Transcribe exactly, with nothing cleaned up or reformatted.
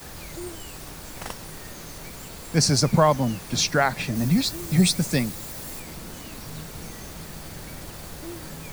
This is a problem, distraction. And here's, here's the thing.